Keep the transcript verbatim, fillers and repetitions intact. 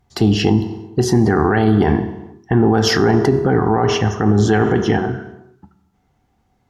station is in the Rayon and was rented by Russia from Azerbaijan.